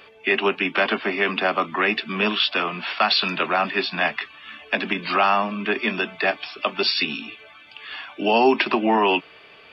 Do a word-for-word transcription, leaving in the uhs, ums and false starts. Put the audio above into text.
It would be better for him to have a great millstone fastened around his neck and to be drowned in the depth of the sea. Woe to the world